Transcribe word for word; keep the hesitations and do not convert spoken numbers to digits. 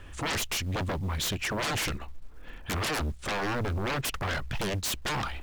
forced to give up my situation, and I am followed and watched by a paid spy.